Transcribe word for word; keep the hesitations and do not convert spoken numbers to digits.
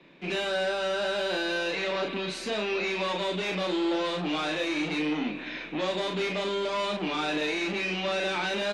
دائرة السوء وغضب الله عليهم وغضب الله عليهم ولعنهم